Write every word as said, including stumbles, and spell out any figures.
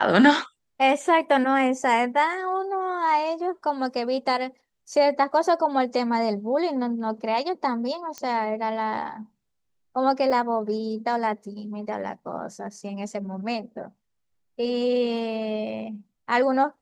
¿no? Exacto, no, esa. Da uno a ellos como que evitar ciertas cosas como el tema del bullying, no, no crea yo también, o sea, era la, como que la bobita o la tímida o la cosa así en ese momento. Y algunos